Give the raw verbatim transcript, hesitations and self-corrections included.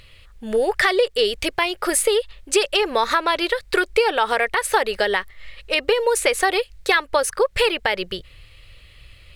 ମୁଁ ଖାଲି ଏଇଥିପାଇଁ ଖୁସି ଯେ ଏ ମହାମାରୀର ତୃତୀୟ ଲହରଟା ସରିଗଲା । ଏବେ ମୁଁ ଶେଷରେ କ୍ୟାମ୍ପସକୁ ଫେରିପାରିବି ।